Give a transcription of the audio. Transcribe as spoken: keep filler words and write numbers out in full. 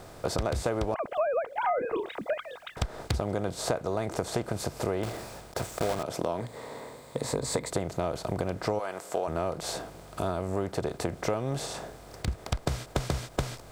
And let's say we want, so I'm going to set the length of sequence of three to four notes long. It's at sixteenth notes. I'm going to draw in four notes. Uh, I've routed it to drums.